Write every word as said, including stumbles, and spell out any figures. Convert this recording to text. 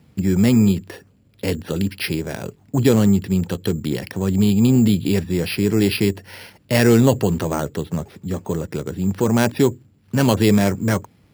hogy ő mennyit edz a Lipcsével, ugyanannyit, mint a többiek, vagy még mindig érzi a sérülését, erről naponta változnak gyakorlatilag az információk. Nem azért, mert be